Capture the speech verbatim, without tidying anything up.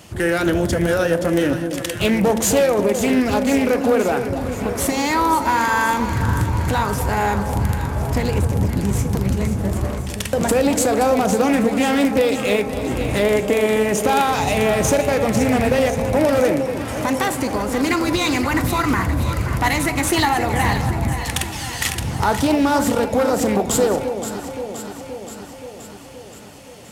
Que gane muchas medallas también. En boxeo, ¿de quién, ¿a quién recuerda? Boxeo, uh, Klaus, uh, Félix, felicito mis lentes. Félix Salgado Macedón, efectivamente, eh, eh, que está eh, cerca de conseguir una medalla. ¿Cómo lo ven? Fantástico, se mira muy bien, en buena forma. Parece que sí la va a lograr. ¿A quién más recuerdas en boxeo?